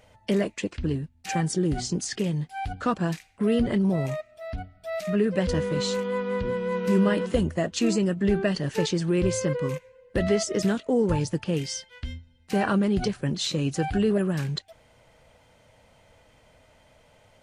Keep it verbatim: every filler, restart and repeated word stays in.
electric blue, translucent skin, copper, green and more. Blue betterfish. You might think that choosing a blue betterfish is really simple, but this is not always the case. There are many different shades of blue around.